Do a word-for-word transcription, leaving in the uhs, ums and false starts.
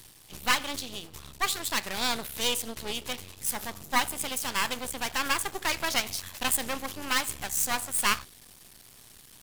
Vai Grande Rio. Posta no Instagram, no Face, no Twitter, que sua foto pode ser selecionada e você vai estar na Sapucaí com a gente. Para saber um pouquinho mais, é só acessar